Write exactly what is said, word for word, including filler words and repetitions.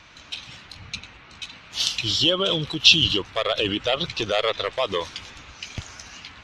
Lleve un cuchillo para evitar quedar atrapado.